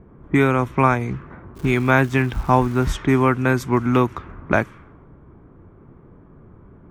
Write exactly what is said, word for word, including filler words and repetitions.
fear of flying. He imagined how the stewardess would look like